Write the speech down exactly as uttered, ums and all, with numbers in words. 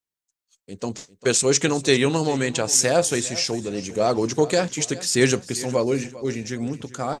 Então, pessoas que não teriam normalmente acesso a esse show da Lady Gaga, ou de qualquer artista que seja, porque são valores hoje em dia muito caros,